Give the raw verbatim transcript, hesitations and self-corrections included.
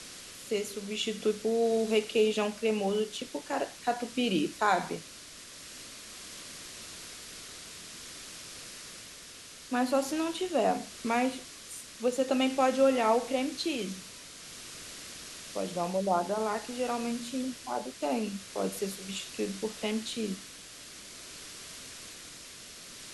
Você substitui por requeijão cremoso, tipo catupiry, sabe? Mas só se não tiver. Mas você também pode olhar o creme cheese. Pode dar uma olhada lá, que geralmente em mercado tem. Pode ser substituído por creme cheese.